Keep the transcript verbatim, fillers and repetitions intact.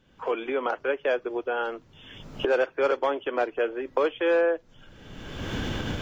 کلی رو مطرح کرده بودن که در اختیار بانک مرکزی باشه